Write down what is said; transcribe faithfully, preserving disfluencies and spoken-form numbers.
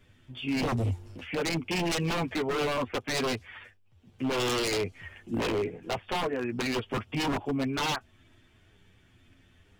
fiorentini e non, che volevano sapere le, le, la storia del Brivio Sportivo, come nasce,